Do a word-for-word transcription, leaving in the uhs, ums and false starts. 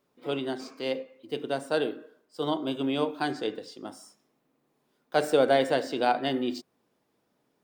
取りなしていてくださる、その恵みを感謝いたします。かつては大祭司が年に一